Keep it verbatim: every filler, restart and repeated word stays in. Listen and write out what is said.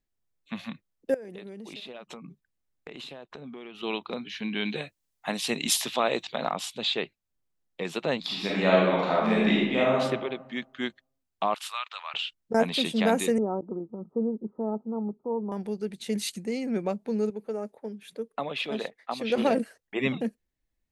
Hı hı. Öyle böyle Bu iş şeyler. hayatın ve iş hayatlarının böyle zorluklarını düşündüğünde hani senin istifa etmen aslında şey e, zaten kimsenin yargılama kabiliğinde değil. Bir yandan işte böyle büyük büyük artılar da var. Hani Berkay, şey şimdi ben kendi seni yargılayacağım. Senin iş hayatından mutlu olman burada bir çelişki değil mi? Bak, bunları bu kadar konuştuk. ama Ay, şöyle ama şimdi şöyle hala benim